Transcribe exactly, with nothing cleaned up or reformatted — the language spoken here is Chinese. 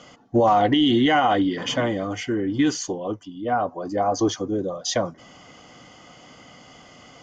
瓦利亚野山羊是伊索比亚国家足球队的象征。